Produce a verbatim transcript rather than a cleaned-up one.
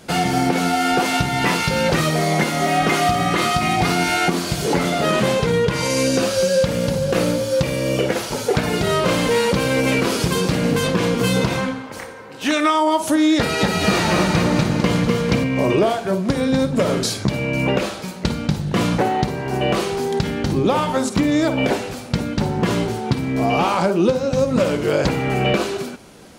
You know I'm free like a million bucks. Life is good. I love luck.